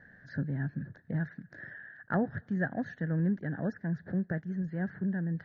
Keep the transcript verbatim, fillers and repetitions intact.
zu werfen. werfen. Auch diese Ausstellung nimmt ihren Ausgangspunkt bei diesem sehr fundamentalen